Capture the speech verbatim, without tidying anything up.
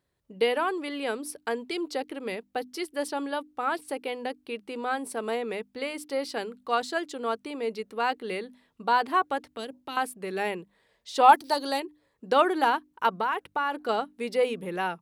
Deron Williams अन्तिम चक्रमे पच्चीस दशमलव पाँच सेकण्डक कीर्तिमान समयमे प्लेस्टेशन कौशल चुनौतीमे जीतबाक लेल बाधा पथ पर पास देलनि, शॉट दागलनि, दौड़लाह आ बाट पार कऽ विजयी भेलाह।